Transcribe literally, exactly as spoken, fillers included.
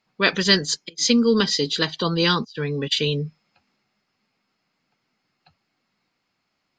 represents a single message left on the answering machine.